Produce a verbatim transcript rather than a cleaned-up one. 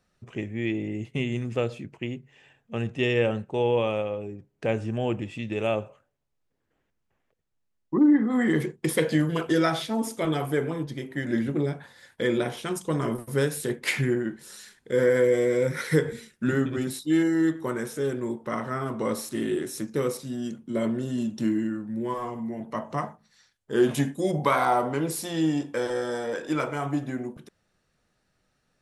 prévu et, et il nous a surpris. On était encore euh, quasiment au-dessus de l'arbre. Oui, oui, oui, oui, effectivement. Et la chance qu'on avait, moi je dirais que le jour-là, euh, la chance qu'on avait, c'est que euh, le monsieur connaissait nos parents. Bon, c'est- c'était aussi l'ami de moi, mon papa. Et du coup, bah, même si euh, il avait envie de nous